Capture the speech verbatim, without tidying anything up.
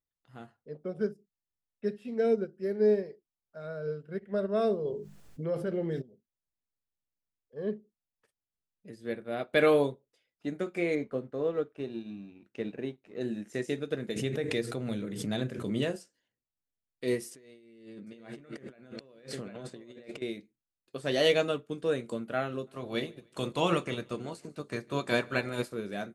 Ajá. Entonces, ¿qué chingados detiene al Rick Malvado no hacer lo mismo? ¿Eh? Es verdad, pero siento que con todo lo que el, que el Rick, el C ciento treinta y siete, que es como el original, entre comillas, este, me imagino que planeó todo eso, ¿no? O sea, yo diría que, o sea, ya llegando al punto de encontrar al otro güey, con todo lo que le tomó, siento que tuvo que haber planeado eso desde antes.